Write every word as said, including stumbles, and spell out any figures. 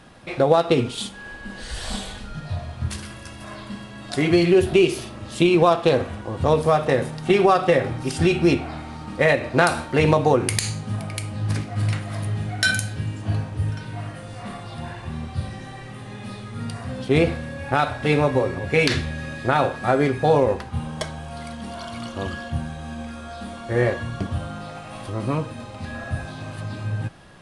the wattage. We will use this sea water or salt water. Sea water is liquid and not flammable. See? Not flammable. Okay. Now I will pour. Here. Mm-hmm.